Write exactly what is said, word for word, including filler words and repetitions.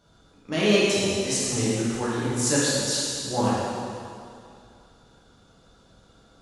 May eighteenth is committee reporting in substance one.